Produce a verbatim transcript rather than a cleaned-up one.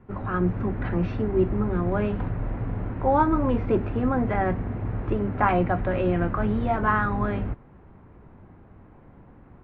ความสุขทั้งชีวิตมึงอะเว้ยก็ว่ามึงมีสิทธิ์ที่มึงจะจริงใจกับตัวเองแล้วก็เหี้ยบ้างเว้ย